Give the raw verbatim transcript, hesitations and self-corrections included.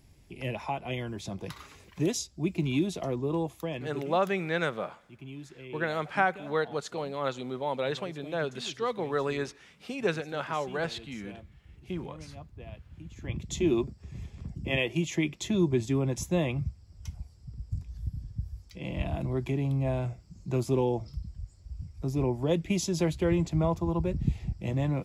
a hot iron or something. This, we can use our little friend. In loving Nineveh. You can use a, We're going to unpack where, what's going on as we move on, but I just want you to know the struggle really is he doesn't know how rescued he was. Up that heat shrink tube, and a heat shrink tube is doing its thing, and we're getting uh, those little those little red pieces are starting to melt a little bit, and then